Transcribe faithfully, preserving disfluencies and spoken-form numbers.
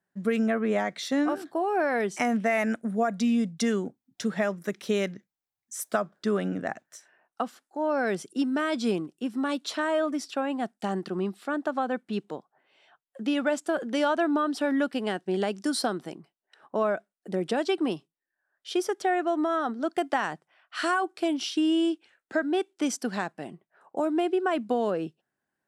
bring a reaction? Of course. And then what do you do to help the kid stop doing that? Of course. Imagine if my child is throwing a tantrum in front of other people. The rest of the other moms are looking at me like, do something. Or they're judging me. She's a terrible mom. Look at that. How can she permit this to happen? Or maybe my boy,